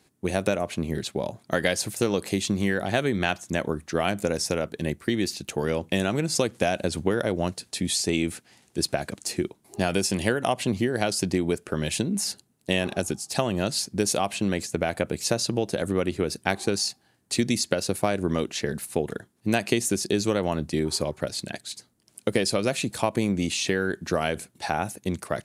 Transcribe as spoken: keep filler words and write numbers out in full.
we have that option here as well. All right, guys, so for the location here, I have a mapped network drive that I set up in a previous tutorial, and I'm going to select that as where I want to save this backup to. Now, this inherit option here has to do with permissions. And as it's telling us, this option makes the backup accessible to everybody who has access to the specified remote shared folder. In that case, this is what I want to do, so I'll press next. Okay, so I was actually copying the share drive path incorrectly.